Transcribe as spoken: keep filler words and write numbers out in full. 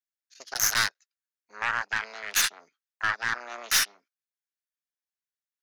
کیک صد. ما آدم نمیشیم. آدم نمیشیم.